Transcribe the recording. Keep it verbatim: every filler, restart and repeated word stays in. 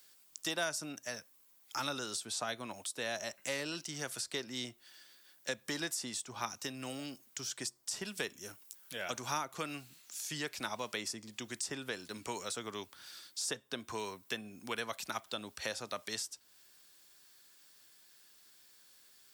det, der er sådan er anderledes ved Psychonauts, det er, at alle de her forskellige abilities, du har, det er nogen, du skal tilvælge. Yeah. Og du har kun fire knapper, basically. Du kan tilvælge dem på, og så kan du sætte dem på den whatever knap, der nu passer dig bedst.